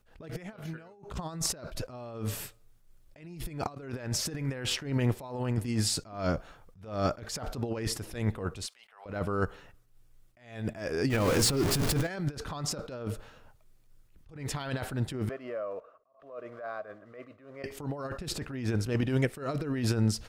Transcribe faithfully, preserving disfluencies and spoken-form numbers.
Like they have no concept of anything other than sitting there streaming, following these uh, the acceptable ways to think or to speak or whatever. And uh, you know, so to, to them, this concept of putting time and effort into a video, uploading that, and maybe doing it for more artistic reasons, maybe doing it for other reasons,